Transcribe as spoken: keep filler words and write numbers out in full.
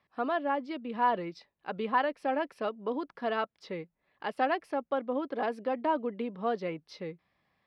हमर राज्य बिहार अछि आ बिहारक सड़कसब बहुत खराब छै आ सड़कसब पर बहुत रास गड्ढा गुड्ढी भऽ जाइत छै।